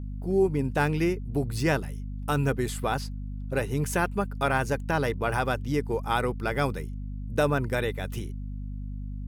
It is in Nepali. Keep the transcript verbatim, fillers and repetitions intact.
कुओमिन्ताङले वुक्जियालाई अन्धविश्वास र हिंसात्मक अराजकतालाई बढावा दिएको आरोप लगाउँदै दमन गरेका थिए।